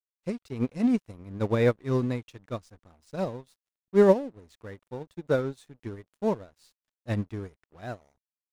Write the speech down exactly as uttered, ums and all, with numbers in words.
hating anything in the way of ill-natured gossip ourselves, we are always grateful to those who do it for us, and do it well.